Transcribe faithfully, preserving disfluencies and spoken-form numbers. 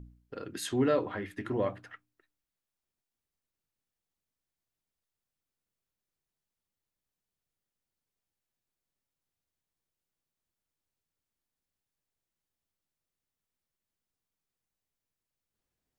آه، بسهولة وهيفتكروه أكتر.